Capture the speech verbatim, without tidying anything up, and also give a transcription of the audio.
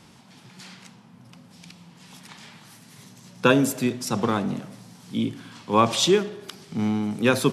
таинстве собрания. И вообще, я, собственно,